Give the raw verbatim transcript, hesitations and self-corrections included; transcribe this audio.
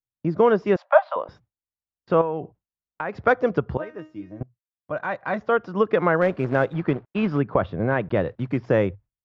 he's going to see a specialist. So I expect him to play this season, but I, I start to look at my rankings. Now, you can easily question, and I get it. You could say,